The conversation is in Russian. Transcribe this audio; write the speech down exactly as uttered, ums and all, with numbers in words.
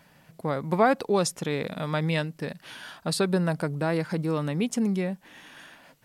Бывают острые моменты, особенно когда я ходила на митинги.